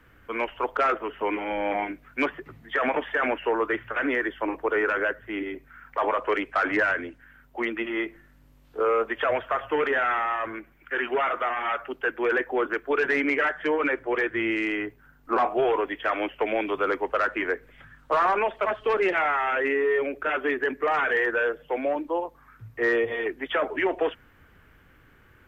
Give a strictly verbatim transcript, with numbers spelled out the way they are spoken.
Nel nostro caso sono, non, diciamo, non siamo solo dei stranieri, sono pure i ragazzi lavoratori italiani, quindi eh, diciamo sta storia riguarda tutte e due le cose, pure di immigrazione, pure di lavoro, diciamo, in questo mondo delle cooperative. La nostra storia è un caso esemplare di questo mondo, e, diciamo, io posso